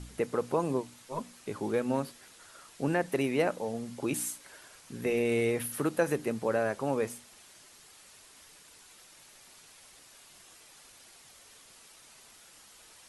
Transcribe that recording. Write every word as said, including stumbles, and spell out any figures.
Te propongo que juguemos una trivia o un quiz de frutas de temporada. ¿Cómo ves?